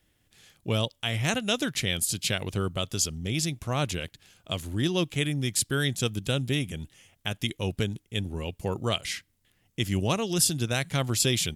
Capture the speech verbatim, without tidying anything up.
Well, I had another chance to chat with her about this amazing project of relocating the experience of the Dunvegan at the Open in Royal Portrush. If you want to listen to that conversation,